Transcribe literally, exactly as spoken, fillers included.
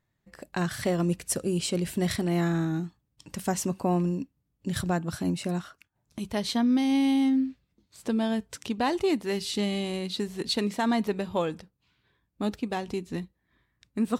האחר המקצועי שלפני כן היה תפס מקום נכבד בחיים שלך? הייתה שם, זאת אומרת, קיבלתי את זה, ש, שזה, שאני שמה את זה בהולד. מאוד קיבלתי את זה. אני זוכרת